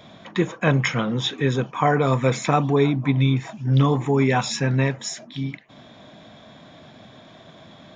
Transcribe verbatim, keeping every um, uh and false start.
The active entrance is a part of a subway beneath Novoyasenevsky.